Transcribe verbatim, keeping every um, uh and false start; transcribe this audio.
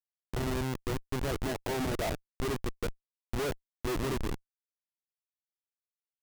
And it's like, oh my God, what is it? What, what, what is it?